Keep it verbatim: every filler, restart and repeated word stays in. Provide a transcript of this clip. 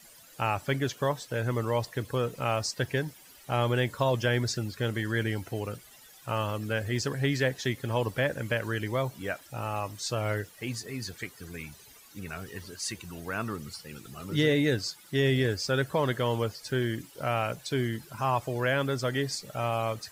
uh, fingers crossed that him and Ross can put uh, stick in. Um, and then Kyle Jamieson's going to be really important. Um, that he's he's actually can hold a bat and bat really well. Yeah. Um, so he's he's effectively, you know, a second all rounder in this team at the moment. Yeah, he is. Yeah, he is. So they've kind of gone with two uh, two half all rounders, I guess, uh, to